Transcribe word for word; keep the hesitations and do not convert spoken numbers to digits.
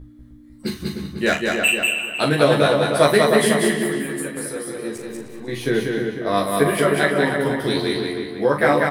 Yeah, yeah, yeah. I'm into all that. So I think we should we should uh, finish our acting completely, work out